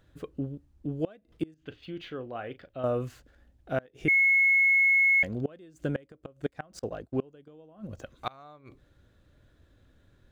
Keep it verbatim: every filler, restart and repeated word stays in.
What is the future like of uh, his? What is the makeup of the council like? Will they go along with him? Um.